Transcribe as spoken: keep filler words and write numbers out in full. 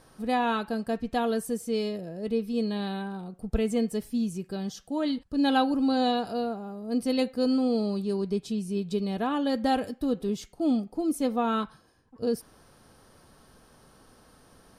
vrea ca în capitală să se revină cu prezență fizică în școli. Până la urmă, înțeleg că nu e o decizie generală, dar totuși, cum, cum se va...